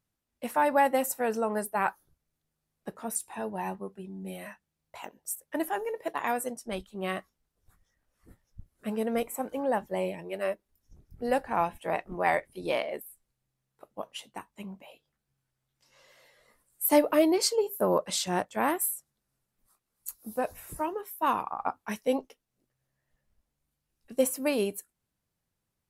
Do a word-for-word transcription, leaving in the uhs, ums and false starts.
if I wear this for as long as that, the cost per wear will be mere pence. And if I'm going to put the hours into making it, I'm going to make something lovely. I'm going to look after it and wear it for years. But what should that thing be? So I initially thought a shirt dress, but from afar, I think this reads